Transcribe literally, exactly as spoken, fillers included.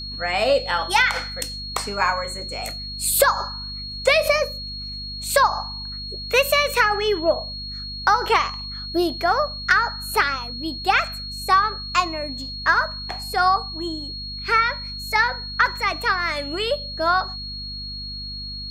right? Outside yeah. for two hours a day. So, this is, so, this is how we roll. Okay, we go outside, we get some energy up, so we have some outside time. We go